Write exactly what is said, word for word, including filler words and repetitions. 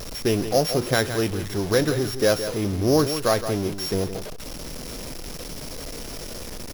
being also calculated to render his death a more striking example.